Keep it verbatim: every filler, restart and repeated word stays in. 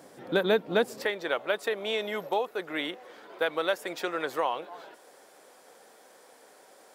Let, let, let's change it up. Let's say me and you both agree that molesting children is wrong.